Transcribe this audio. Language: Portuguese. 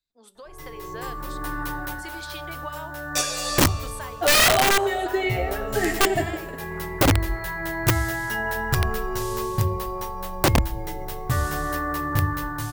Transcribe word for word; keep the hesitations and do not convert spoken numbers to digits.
uns dois, três anos, se vestindo igual. Tudo saindo. Oh, meu Deus!